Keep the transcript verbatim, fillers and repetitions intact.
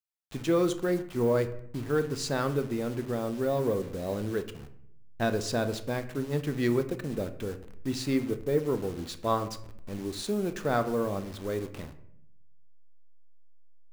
To Joe's great joy, he heard the sound of the Underground Railroad bell in Richmond, had a satisfactory interview with the conductor, received a favorable response, and was soon a traveler on his way to camp.